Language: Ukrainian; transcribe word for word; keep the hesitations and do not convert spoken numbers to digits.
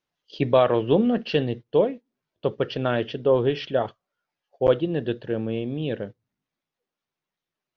Хіба розумно чинить той, хто, починаючи довгий шлях, в ході не дотримує міри?